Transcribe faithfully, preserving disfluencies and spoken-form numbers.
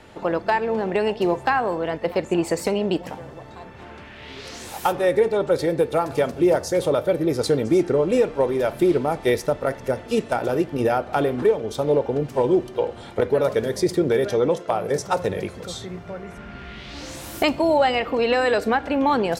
colocarle un embrión equivocado durante fertilización in vitro. Ante decreto del presidente Trump que amplía acceso a la fertilización in vitro, Líder Provida afirma que esta práctica quita la dignidad al embrión usándolo como un producto. Recuerda que no existe un derecho de los padres a tener hijos. En Cuba, en el jubileo de los matrimonios,